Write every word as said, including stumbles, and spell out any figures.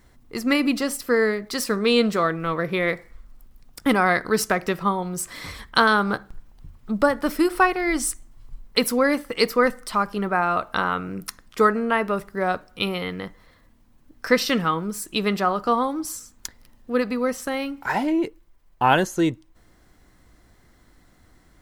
is maybe just for just for me and Jordan over here in our respective homes. Um, but the Foo Fighters, it's worth it's worth talking about. Um, Jordan and I both grew up in Christian homes, evangelical homes. Would it be worth saying? I honestly